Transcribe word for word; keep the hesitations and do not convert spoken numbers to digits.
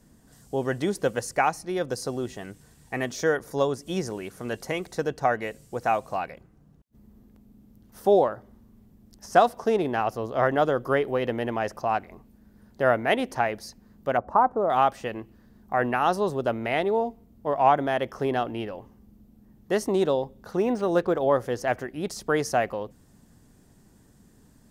will reduce the viscosity of the solution and ensure it flows easily from the tank to the target without clogging. Four, self-cleaning nozzles are another great way to minimize clogging. There are many types, but a popular option are nozzles with a manual or automatic clean-out needle. This needle cleans the liquid orifice after each spray cycle